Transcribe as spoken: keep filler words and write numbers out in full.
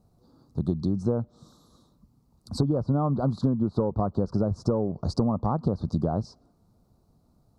they're good dudes there. So yeah, so now I'm, I'm just going to do a solo podcast because I still I still want to podcast with you guys.